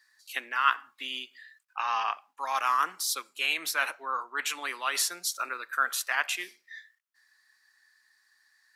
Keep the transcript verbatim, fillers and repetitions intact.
cannot be uh, brought on. So games that were originally licensed under the current statute